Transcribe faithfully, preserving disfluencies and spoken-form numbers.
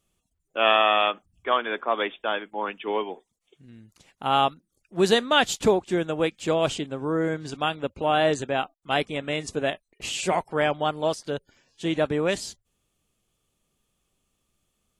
uh, going to the club each day a bit more enjoyable. Mm. Um, was there much talk during the week, Josh, in the rooms among the players about making amends for that shock round one loss to G W S?